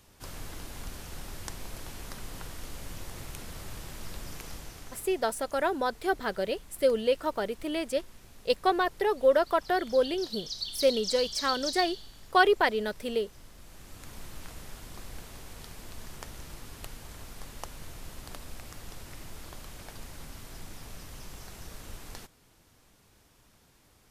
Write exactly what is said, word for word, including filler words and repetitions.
ଅଶୀ ଦଶକର ମଧ୍ୟଭାଗରେ ସେ ଉଲ୍ଲେଖ କରିଥିଲେ ଯେ, ଏକମାତ୍ର ଗୋଡ଼ କଟର ବୋଲିଂ ହିଁ ସେ ନିଜ ଇଚ୍ଛା ଅନୁଯାୟୀ କରିପାରିନଥିଲେ ।